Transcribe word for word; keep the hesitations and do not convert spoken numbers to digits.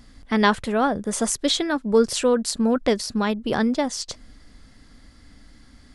And after all, the suspicion of Bulstrode's motives might be unjust.